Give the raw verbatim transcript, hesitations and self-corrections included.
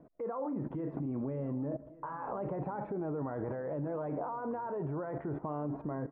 It always gets me when, I, like, I talk to another marketer, and they're like, oh, I'm not a direct response marketer.